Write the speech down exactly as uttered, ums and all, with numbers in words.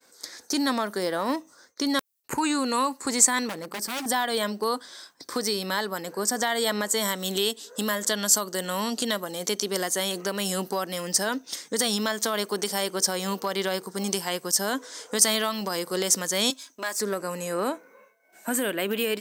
तीन नम्बरको हेरौँ। तीन फुयुनो फुजिसान भनेको छ जाडोयामको फुजी हिमाल भनेको छ। जाडोयाममा चाहिँ हामीले हिमाल चढ्न सक्दैनौँ किनभने त्यति बेला चाहिँ एकदमै हिउँ पर्ने हुन्छ। यो चाहिँ हिमाल चढेको देखाएको छ, हिउँ परिरहेको पनि देखाएको छ। यो चाहिँ रङ भएकोले यसमा चाहिँ बाचु लगाउने हो। हजुरहरूलाई भिडियो